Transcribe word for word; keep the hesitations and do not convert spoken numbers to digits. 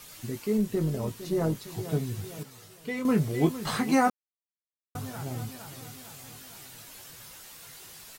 내 게임 때문에 어찌할지 걱정입니다. 게임을 못하게 하는